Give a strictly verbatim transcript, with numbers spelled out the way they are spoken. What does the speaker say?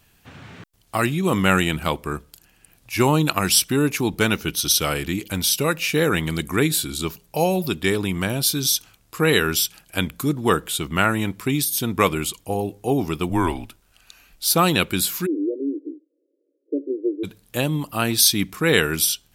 Are you a Marian helper? Join our Spiritual Benefit Society and start sharing in the graces of all the daily masses, prayers, and good works of Marian priests and brothers all over the world. Sign up is free and easy. Simply visit M I C prayers